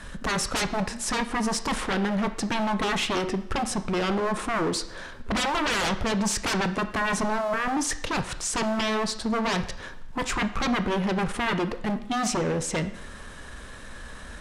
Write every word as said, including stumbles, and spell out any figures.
This Creighton itself was a stiff one and had to be negotiated principally on all fours, but on the way up I discovered that there was an enormous cleft some miles to the right, which would probably have afforded an easier ascent.